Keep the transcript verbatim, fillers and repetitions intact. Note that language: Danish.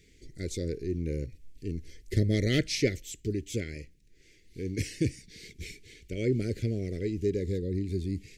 altså en, en kammeratschaftspolizei. En, der var ikke meget kammerateri i det der, kan jeg godt hilse at sige.